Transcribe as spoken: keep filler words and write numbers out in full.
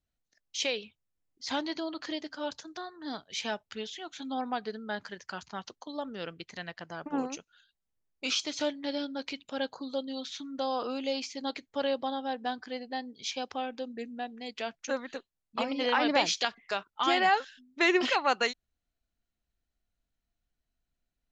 Şey, sen dedi onu kredi kartından mı şey yapıyorsun yoksa normal dedim ben kredi kartını artık kullanmıyorum bitirene kadar Hı. borcu. İşte sen neden nakit para kullanıyorsun da öyleyse nakit parayı bana ver ben krediden şey yapardım bilmem ne cart curt. Tabii tabii. Yemin Ay, ederim aynı ben. beş dakika. Aynen. Kerem benim kafada